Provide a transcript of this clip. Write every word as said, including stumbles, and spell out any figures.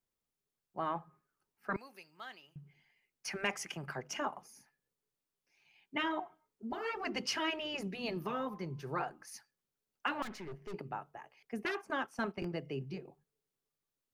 Well, for moving money to Mexican cartels. Now, why would the Chinese be involved in drugs? I want you to think about that, because that's not something that they do.